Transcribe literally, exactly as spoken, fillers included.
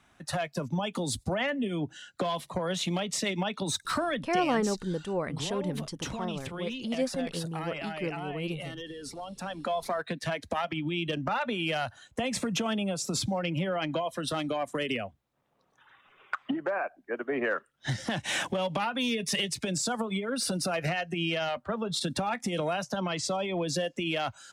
Of Michael's brand new golf course. You might say Michael's current Caroline dance. opened the door and Grove showed him to the parlor where Edith and Amy were eagerly awaiting him. And it is longtime golf architect Bobby Weed. And Bobby, uh, thanks for joining us this morning here on Golfers on Golf Radio. You bet. Good to be here. Well, Bobby, it's it's been several years since I've had the uh, privilege to talk to you. The last time I saw you was at the uh,